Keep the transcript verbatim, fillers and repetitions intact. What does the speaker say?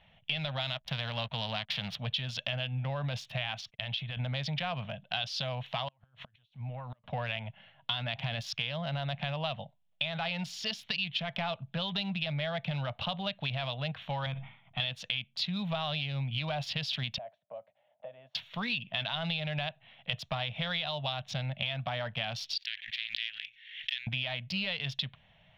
in the run-up to their local elections, which is an enormous task, and she did an amazing job of it. Uh, so follow her for just more reporting on that kind of scale and on that kind of level. And I insist that you check out Building the American Republic. We have a link for it, and it's a two-volume U S history textbook that is free and on the internet. It's by Harry L. Watson and by our guest, Doctor Jane Daly. And the idea is to